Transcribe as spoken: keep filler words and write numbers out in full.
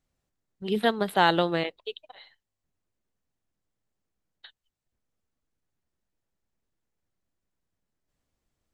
ये सब मसालों में, ठीक है।